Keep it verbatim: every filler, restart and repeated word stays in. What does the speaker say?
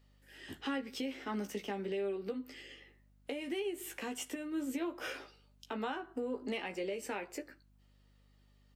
Halbuki anlatırken bile yoruldum. Evdeyiz, kaçtığımız yok. Ama bu ne aceleyse artık.